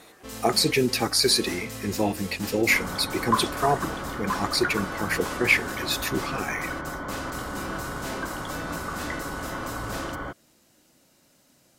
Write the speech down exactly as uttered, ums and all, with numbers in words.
Oxygen toxicity involving convulsions becomes a problem when oxygen partial pressure is too high.